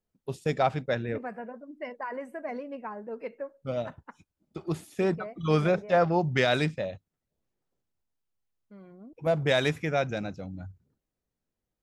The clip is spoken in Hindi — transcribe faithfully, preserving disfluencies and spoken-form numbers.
उससे काफी पहले हो। पता था तुम सैतालीस से पहले ही निकाल दोगे तुम। हाँ, तो उससे जो क्लोजेस्ट है वो बयालीस है। हम्म। तो मैं बयालीस के साथ जाना चाहूंगा।